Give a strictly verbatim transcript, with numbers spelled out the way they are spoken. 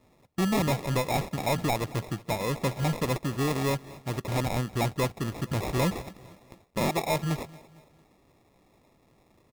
immer noch in der ersten Auflage verfügbar ist. Das heißt ja, dass die Serie, also keine Ahnung, vielleicht läuft sie nicht super schlecht, aber auch nicht